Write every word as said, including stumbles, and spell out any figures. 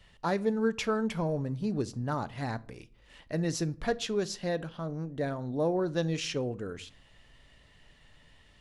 Ivan returned home, and he was not happy, and his impetuous head hung down lower than his shoulders.